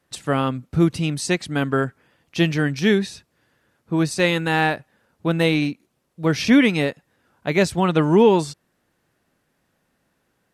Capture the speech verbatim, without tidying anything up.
from Pooh Team six member Ginger and Juice, who was saying that when they were shooting it, I guess one of the rules